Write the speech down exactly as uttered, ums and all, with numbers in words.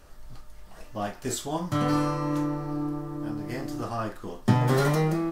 like this one, and again to the high chord.